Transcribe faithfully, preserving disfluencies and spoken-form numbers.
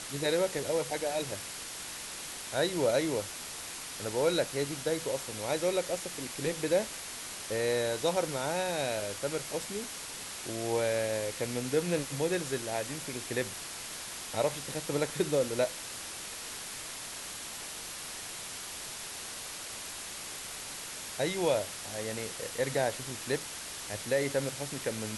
دي تقريبا كانت اول حاجه قالها. ايوه ايوه، انا بقول لك هي دي بدايته اصلا. وعايز اقول لك اصلا في الكليب ده آه ظهر معاه تامر حسني، وكان من ضمن المودلز اللي قاعدين في الكليب. معرفش انت خدت بالك منه ولا لا. ايوه يعني ارجع شوف الكليب، هتلاقي تامر حسني كان من